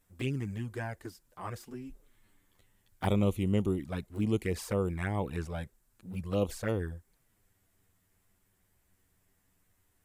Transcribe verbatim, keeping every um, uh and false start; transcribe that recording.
being the new guy, because honestly, I don't know if you remember, like, we look at Sir now as, like, we love Sir.